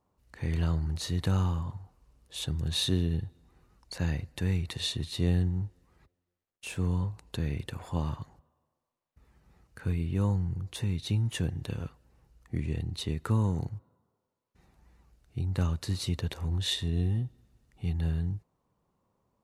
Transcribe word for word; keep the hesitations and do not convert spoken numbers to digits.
可以让我们知道什么是在对的时间说对的话，可以用最精准的语言结构引导自己的同时，也能